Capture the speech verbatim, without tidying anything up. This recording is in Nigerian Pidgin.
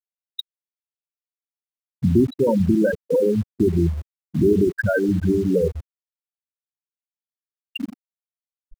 Dis one be like orange cable wey dey carry green light.